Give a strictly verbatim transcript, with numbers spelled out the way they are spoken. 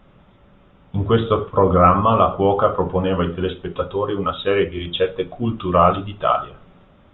In questo programma la cuoca proponeva ai telespettatori una serie di ricette culturali d'Italia.